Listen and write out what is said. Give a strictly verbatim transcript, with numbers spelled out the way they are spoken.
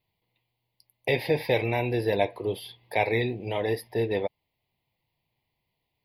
F. Fernández de la Cruz, carril noreste de Valladolid.